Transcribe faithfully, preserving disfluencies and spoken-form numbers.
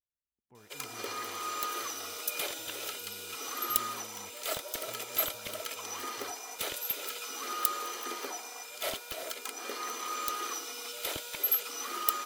were easier to